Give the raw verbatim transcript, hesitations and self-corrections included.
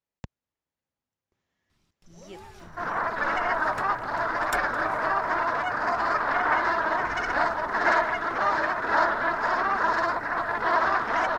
едкий.